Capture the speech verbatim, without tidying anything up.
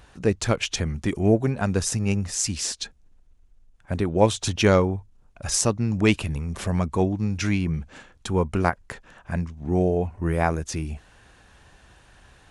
they touched him, the organ and the singing ceased. And it was to Joe a sudden wakening from a golden dream to a black and raw reality.